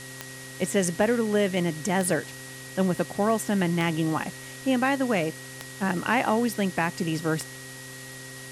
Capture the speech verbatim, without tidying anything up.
It says, better to live in a desert than with a quarrelsome and nagging wife. Hey, and by the way, um, I always link back to these verses